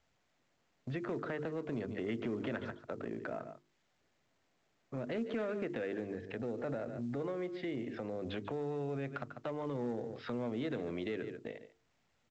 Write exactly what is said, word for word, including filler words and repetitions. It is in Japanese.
塾を変えたことによって影響を受けなかったというか、まあ、影響は受けてはいるんですけど、ただどの道その受講で買ったものをそのまま家でも見れるので、